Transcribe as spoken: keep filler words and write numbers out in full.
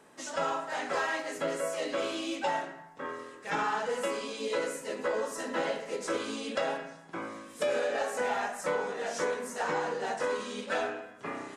Doch ein kleines bisschen Liebe, gerade sie ist im großen Weltgetriebe, für das Herz wohl der schönste aller Triebe.